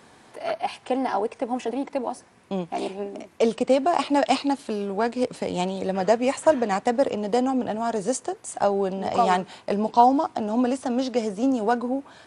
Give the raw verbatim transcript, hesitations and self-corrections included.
احكي لنا او اكتب، هم مش قادرين يكتبوا اصلا. يعني الكتابه احنا احنا في الوجه في يعني لما ده بيحصل بنعتبر ان ده نوع من انواع الريزيستنس او إن يعني المقاومه، ان هم لسه مش جاهزين يواجهوا